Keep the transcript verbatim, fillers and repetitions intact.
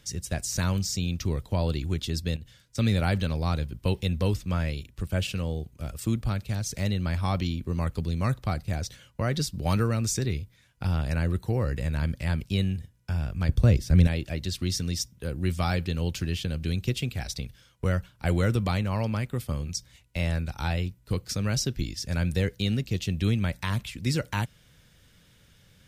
It's that sound scene tour quality, which has been something that I've done a lot of in both my professional uh, food podcasts and in my hobby Remarkably Mark podcast, where I just wander around the city uh, and I record and I'm am in uh, my place. I mean, I, I just recently uh, revived an old tradition of doing kitchen casting, where I wear the binaural microphones and I cook some recipes, and I'm there in the kitchen doing my actual. These are act.